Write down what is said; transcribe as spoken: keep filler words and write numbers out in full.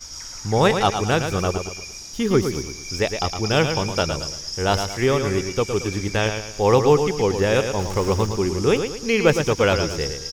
মই আপোনাক জনাব কি হৈছিল যে আপোনাৰ সন্তানক ৰাষ্ট্ৰীয় নৃত্য প্ৰতিযোগিতাৰ পৰৱৰ্তী পৰ্যায়ত অংশগ্ৰহণ কৰিবলৈ নিৰ্বাচিত কৰা হৈছে।